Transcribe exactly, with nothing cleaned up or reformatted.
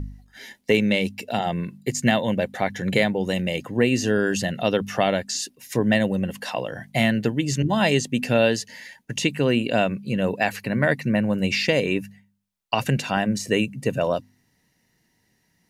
They make, um, it's now owned by Procter and Gamble. They make razors and other products for men and women of color. And the reason why is because particularly, um, you know, African-American men, when they shave, oftentimes they develop